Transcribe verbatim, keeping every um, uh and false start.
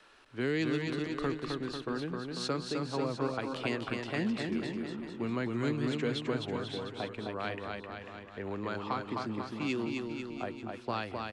Very limited purpose, Miss Vernon. Something, however, I can pretend to. When my groom has dressed my horse, I can ride him. And when my hawk is in the field, I can fly him.